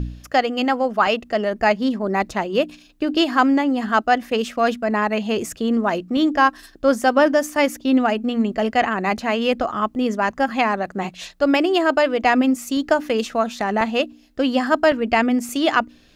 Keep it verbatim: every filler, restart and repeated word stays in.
करेंगे ना वो वाइट कलर का ही होना चाहिए, क्योंकि हम ना यहाँ पर फेस वॉश बना रहे हैं स्किन वाइटनिंग का, तो ज़बरदस्त सा स्किन वाइटनिंग निकल कर आना चाहिए, तो आपने इस बात का ख्याल रखना है। तो मैंने यहाँ पर विटामिन सी का फेस वॉश डाला है, तो यहाँ पर विटामिन सी आप